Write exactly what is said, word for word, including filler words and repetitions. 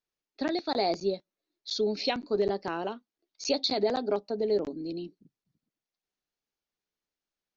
Tra le falesie, su un fianco della cala, si accede alla Grotta delle Rondini.